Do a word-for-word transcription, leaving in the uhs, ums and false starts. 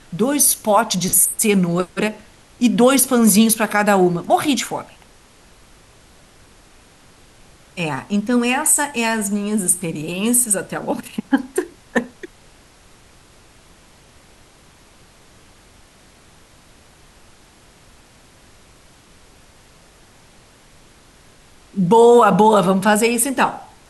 dois potes de cenoura e dois pãezinhos para cada uma. Morri de fome. É, então essa é as minhas experiências até o momento. Boa, boa, vamos fazer isso então.